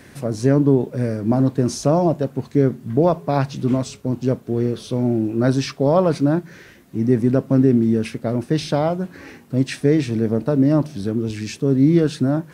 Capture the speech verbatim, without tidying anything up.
fazendo é, manutenção, até porque boa parte dos nossos pontos de apoio são nas escolas, né? E devido à pandemia, elas ficaram fechadas. Então a gente fez levantamento, fizemos as vistorias, né?